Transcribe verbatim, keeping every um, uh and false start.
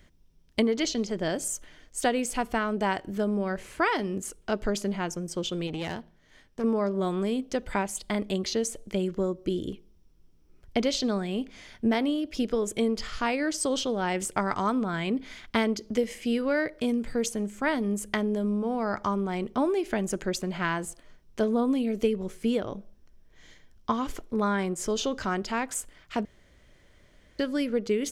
In addition to this, studies have found that the more friends a person has on social media, the more lonely, depressed, and anxious they will be. Additionally, many people's entire social lives are online, and the fewer in-person friends and the more online-only friends a person has, the lonelier they will feel. Offline social contacts have actively reduced